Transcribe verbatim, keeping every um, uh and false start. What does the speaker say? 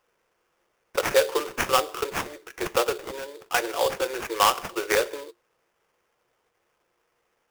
Das Herkunftslandprinzip gestattet ihnen, einen ausländischen Markt zu bewerten